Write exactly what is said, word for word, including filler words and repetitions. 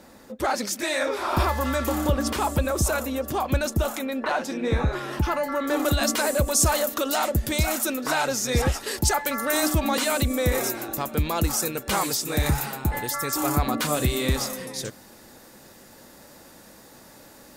Project STEM. I remember bullets popping outside the apartment, I stuck in and dodging them. I don't remember last night I was high up, colada pins and a lot of zins. Chopping grams for my yachty mans, popping mollies in the promised land. There's tents behind my Cartiers.